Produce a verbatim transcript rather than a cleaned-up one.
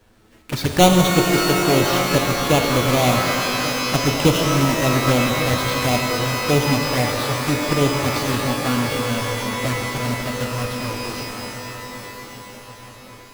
Και σε κάνω να σκεφτείς το πώς από ποια πλευρά, από ποιο σημείο καλύτερα να φτάσεις κάπου, πώς να φτάσεις, αυτή η πρώτη θα ξέρεις να κάνεις.